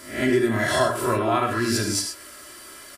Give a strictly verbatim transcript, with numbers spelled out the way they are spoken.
and it in my heart for a lot of reasons.